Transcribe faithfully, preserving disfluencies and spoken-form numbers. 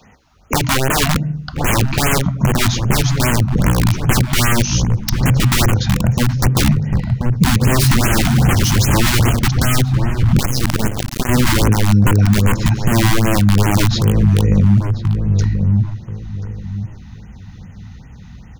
y también que por supuesto los propios anteriores a la gente y desde los socialistas de se trata de la negociación de